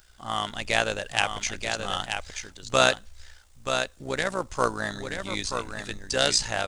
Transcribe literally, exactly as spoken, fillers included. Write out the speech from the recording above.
Um, I gather that Aperture um, I gather does not. That Aperture does but, not. But whatever program you're whatever using, program if it does using, have